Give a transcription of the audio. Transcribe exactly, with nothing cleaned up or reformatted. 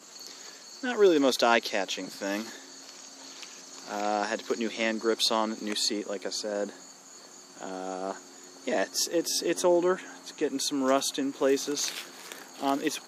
Not really the most eye-catching thing. Uh, I had to put new hand grips on, new seat, like I said. Uh, yeah, it's it's it's older. It's getting some rust in places. Um, it's